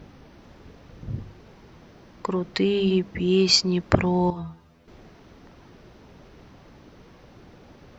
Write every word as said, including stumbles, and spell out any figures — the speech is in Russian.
крутые песни про